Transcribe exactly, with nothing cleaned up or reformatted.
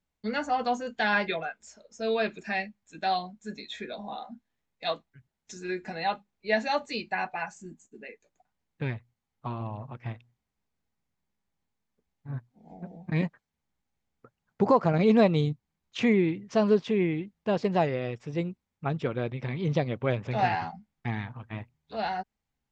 我那时候都是搭游览车，所以我也不太知道自己去的话要就是可能要也是要自己搭巴士之类的吧。对，哦，OK，嗯，哦，哎，不过可能因为你去上次去到现在也时间蛮久的，你可能印象也不会很深刻。对啊，嗯，OK，对啊，